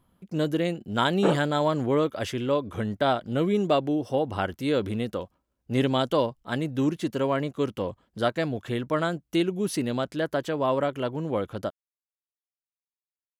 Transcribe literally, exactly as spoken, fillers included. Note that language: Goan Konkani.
एक नदरेन नानी ह्या नांवान वळख आशिल्लो घण्टा नवीन बाबू हो भारतीय अभिनेतो, निर्मातो आनी दूरचित्रवाणी कर्तो जाका मुखेलपणान तेलुगू सिनेमांतल्या ताच्या वावराक लागून वळखतात.